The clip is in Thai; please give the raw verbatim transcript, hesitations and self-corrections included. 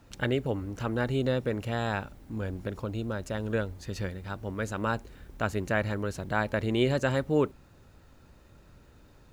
อันนี้ผมทำหน้าที่ได้เป็นแค่เหมือนเป็นคนที่มาแจ้งเรื่องเฉยๆนะครับผมไม่สามารถตัดสินใจแทนบริษัทได้แต่ทีนี้ถ้าจะให้พูด